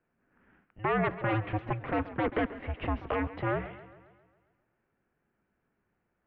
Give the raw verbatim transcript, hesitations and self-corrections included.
Now with my interesting transport and features O two.